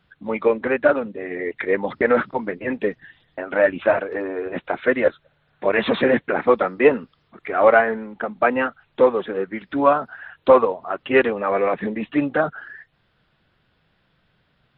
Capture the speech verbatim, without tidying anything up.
muy concreta donde creemos que no es conveniente en realizar eh, estas ferias. Por eso se desplazó también, porque ahora en campaña todo se desvirtúa, todo adquiere una valoración distinta.